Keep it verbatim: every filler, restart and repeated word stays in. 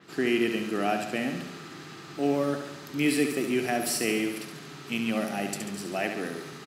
created in GarageBand, or music that you have saved in your iTunes library.